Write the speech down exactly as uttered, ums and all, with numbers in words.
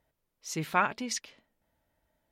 Sefardisk.